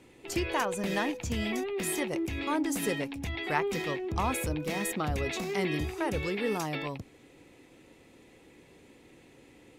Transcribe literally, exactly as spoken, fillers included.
two thousand nineteen Civic, Honda Civic. Practical, awesome gas mileage, and incredibly reliable.